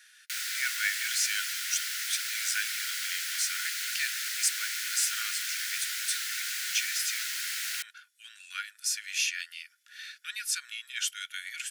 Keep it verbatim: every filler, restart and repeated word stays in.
Первая версия о том, что Путина изолировали его соратники, испарилась сразу же, ведь Путин принял участие в огромном онлайн-совещании. Но нет сомнения, что эту версию